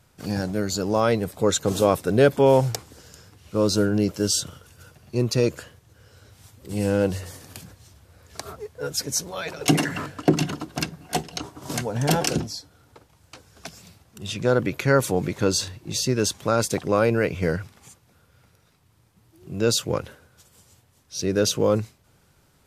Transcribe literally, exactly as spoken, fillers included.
And there's a line, of course, comes off the nipple, goes underneath this intake. And let's get some light on here. And what happens is you got to be careful, because you see this plastic line right here. This one. See this one?